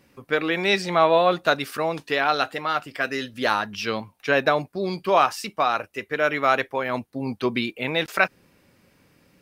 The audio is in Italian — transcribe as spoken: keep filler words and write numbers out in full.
per l'ennesima volta di fronte alla tematica del viaggio, cioè da un punto A si parte per arrivare poi a un punto B, e nel frattempo